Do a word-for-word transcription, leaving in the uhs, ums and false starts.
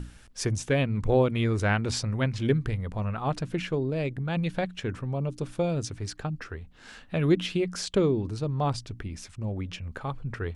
Since then, poor Niels Andersen went limping upon an artificial leg manufactured from one of the firs of his country, and which he extolled as a masterpiece of Norwegian carpentry.